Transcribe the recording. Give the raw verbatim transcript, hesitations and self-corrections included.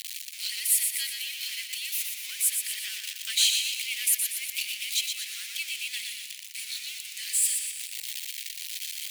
भारत सरकारने भारतीय फुटबॉल संघाला आशियाई क्रीडा स्पर्धेत खेळण्याची परवानगी दिली नाही तेव्हा मी उदास झाले.